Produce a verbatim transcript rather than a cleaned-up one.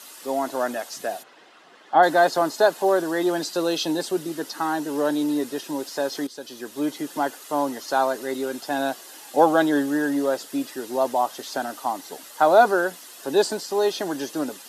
go on to our next step. Alright guys, so on step four of the radio installation, this would be the time to run any additional accessories such as your Bluetooth microphone, your satellite radio antenna, or run your rear U S B to your glove box or center console. However, for this installation, we're just doing a